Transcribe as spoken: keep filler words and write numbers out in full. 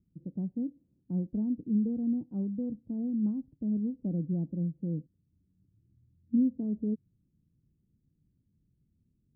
શકાશે. આ ઉપરાંત ઇન્ડોર અને આઉટડોર સ્થળે માસ્ક પહેરવું ફરજિયાત રહેશે. New south Wales